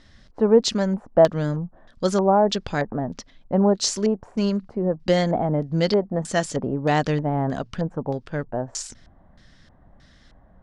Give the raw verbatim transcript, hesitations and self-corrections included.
Sir Richmond's bedroom was a large apartment in which sleep seemed to have been an admitted necessity rather than a principal purpose.